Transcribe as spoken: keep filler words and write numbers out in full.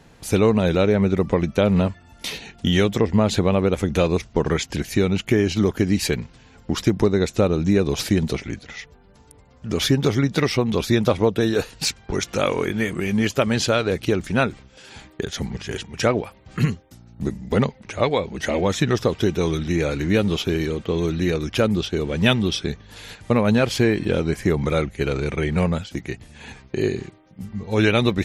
Barcelona, el área metropolitana y otros más se van a ver afectados por restricciones, que es lo que dicen. Usted puede gastar al día doscientos litros. doscientos litros son doscientas botellas puestas en, en esta mesa de aquí al final. Eso es mucha agua. Bueno, mucha agua, mucha agua si no está usted todo el día aliviándose o todo el día duchándose o bañándose. Bueno, bañarse, ya decía Umbral que era de Reinón, así que... Eh, o llenando